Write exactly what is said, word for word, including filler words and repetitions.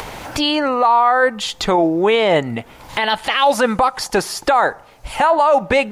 fifty large to win and a thousand bucks to start. Hello, big